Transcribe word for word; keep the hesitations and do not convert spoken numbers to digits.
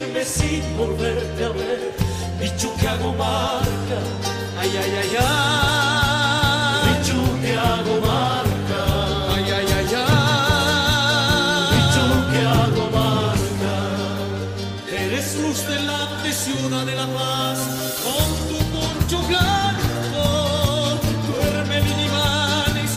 Sin volverte a ver, dicho que hago marca, ay, ay, ay, ay, dicho que hago marca, ay, ay, ay, ay, dicho que hago marca. Eres luz de la ciudad de la paz, con tu poncho blanco, duerme mi